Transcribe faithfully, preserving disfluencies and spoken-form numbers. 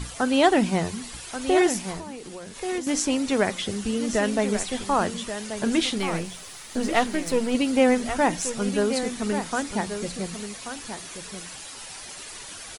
On the other hand, On the there's, other hand, there's the same direction being done by Mister Hodge, a missionary, whose efforts are leaving their impress on those who come in contact with him.